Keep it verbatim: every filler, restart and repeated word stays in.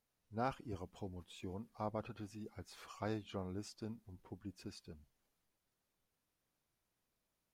Nach ihrer Promotion arbeitete sie als freie Journalistin und Publizistin.